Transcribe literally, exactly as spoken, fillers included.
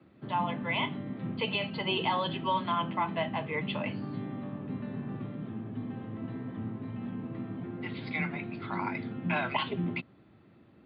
dollar grant to give to the eligible nonprofit of your choice. This is going to make me cry. Um,